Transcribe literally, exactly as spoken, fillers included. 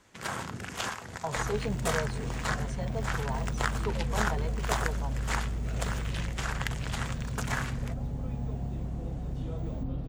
Els seus interessos en certs actuals s'ocupen de l'ètica platònica.